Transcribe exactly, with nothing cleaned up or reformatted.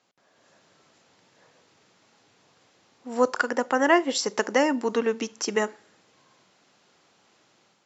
вот когда понравишься тогда и буду любить тебя